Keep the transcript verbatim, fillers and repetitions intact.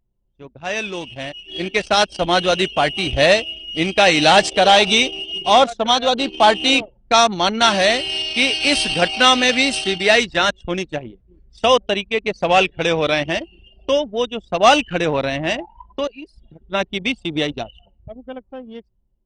जो घायल लोग हैं इनके साथ समाजवादी पार्टी है, इनका इलाज कराएगी। और समाजवादी पार्टी का मानना है कि इस घटना में भी सीबीआई जांच होनी चाहिए। सौ तरीके के सवाल खड़े हो रहे हैं, तो वो जो सवाल खड़े हो रहे हैं तो इस घटना की भी सीबीआई जांच। मुझे लगता है ये